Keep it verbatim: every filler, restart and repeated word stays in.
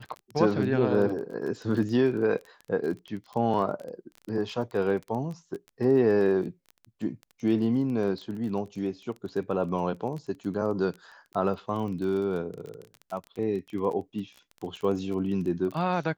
Ça Quoi ça veut veut dire, dire, heu heu, ça veut dire, heu heu, tu prends, heu heu, chaque réponse et heu, tu tu élimines, heu, celui dont tu es sûr que c'est pas la bonne réponse et tu gardes à la fin de, heu après tu vas au pif pour choisir l'une des deux. ah